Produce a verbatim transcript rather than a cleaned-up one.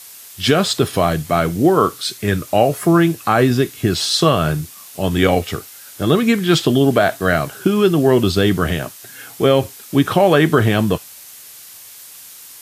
justified by works in offering Isaac his son on the altar. Now, let me give you just a little background. Who in the world is Abraham? Well, we call Abraham the